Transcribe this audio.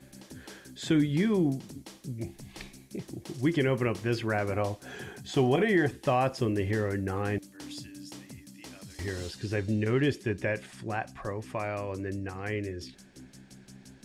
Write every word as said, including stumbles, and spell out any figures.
So you, we can open up this rabbit hole. So what are your thoughts on the Hero nine versus the, the other Heroes? Because I've noticed that that flat profile on the nine is